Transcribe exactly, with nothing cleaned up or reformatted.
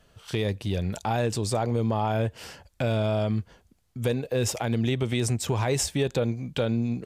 reagieren. Also sagen wir mal, ähm, wenn es einem Lebewesen zu heiß wird, dann, dann